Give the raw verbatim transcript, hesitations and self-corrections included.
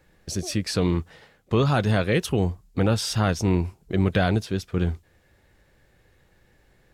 æstetik, som både har det her retro, men også har sådan en moderne twist på det.